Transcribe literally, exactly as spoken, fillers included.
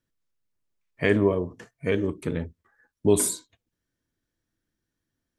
حلو أوي، حلو الكلام. بص،